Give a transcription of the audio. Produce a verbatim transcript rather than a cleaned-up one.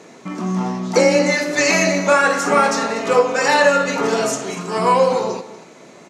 And if anybody's watching, it don't matter because we grown.